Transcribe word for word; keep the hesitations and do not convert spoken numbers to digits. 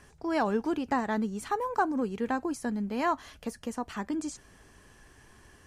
구의 얼굴이다라는 이 사명감으로 일을 하고 있었는데요. 계속해서 박은지 씨